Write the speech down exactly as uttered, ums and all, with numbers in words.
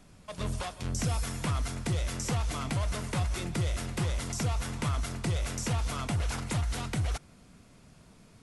Suck my dick, suck my motherfucking dick, dick, suck my dick, suck my